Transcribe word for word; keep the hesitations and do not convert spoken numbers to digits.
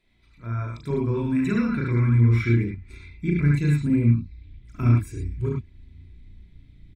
то уголовное дело, которое на него шили, и протестные акции. Вот